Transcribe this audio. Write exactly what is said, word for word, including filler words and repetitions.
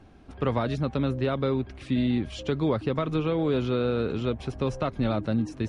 prowadzić, natomiast diabeł tkwi w szczegółach. Ja bardzo żałuję, że, że przez te ostatnie lata nic z tej